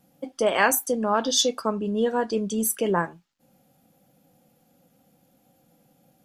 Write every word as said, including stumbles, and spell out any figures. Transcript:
der erste nordische Kombinierer, dem dies gelang.